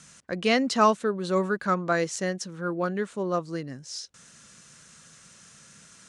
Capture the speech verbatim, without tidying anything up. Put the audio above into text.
Again, Telford was overcome by a sense of her wonderful loveliness.